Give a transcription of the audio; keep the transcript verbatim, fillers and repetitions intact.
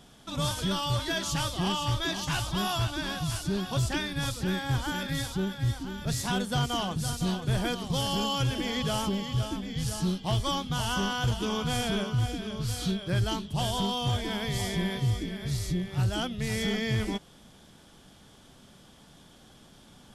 رویای شبام شبام حسین ابن علی به سرزنان بهت قول میدم آقا مردونه دلم پای علم میمونه